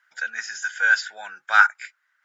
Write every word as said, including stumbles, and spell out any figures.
and this is the first one back